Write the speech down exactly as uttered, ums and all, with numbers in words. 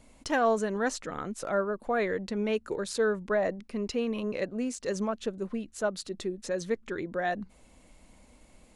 Hotels and restaurants are required to make or serve bread containing at least as much of the wheat substitutes as Victory bread.